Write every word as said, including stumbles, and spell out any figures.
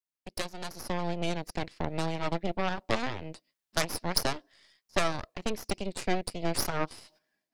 it doesn't necessarily mean it's good for a million other people out there, and vice versa. So I think sticking true to yourself